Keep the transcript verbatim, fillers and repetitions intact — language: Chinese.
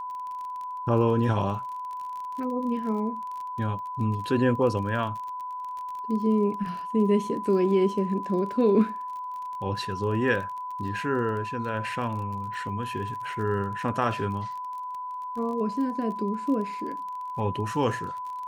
Hello，你好啊，Hello，你好。你好，嗯，最近过得怎么样？最近啊，最近在写作业，写得很头痛。哦，写作业。你是现在上什么学校？是上大学吗？然后我现在在读硕士。哦，读硕士。